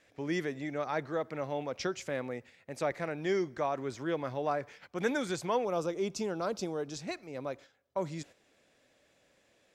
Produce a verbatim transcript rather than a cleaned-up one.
believe it. You know, I grew up in a home, a church family, and so I kind of knew God was real my whole life. But then there was this moment when I was like eighteen or nineteen where it just hit me. I'm like, oh, he's